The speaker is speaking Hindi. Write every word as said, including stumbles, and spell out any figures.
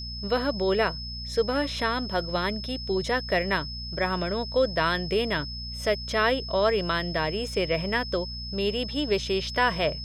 वह बोला, सुबह शाम भगवान की पूजा करना, ब्राह्मणों को दान देना, सच्चाई और ईमानदारी से रहना तो मेरी भी विशेषता है।